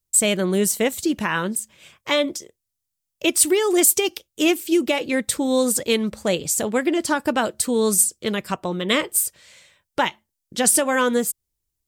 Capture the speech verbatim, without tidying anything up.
say, than lose fifty pounds. And it's realistic if you get your tools in place. So we're going to talk about tools in a couple minutes, but just so we're on this